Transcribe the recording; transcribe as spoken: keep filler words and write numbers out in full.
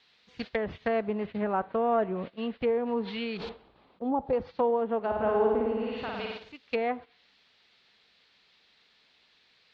se percebe nesse relatório em termos de uma pessoa jogar para outra e ninguém saber sequer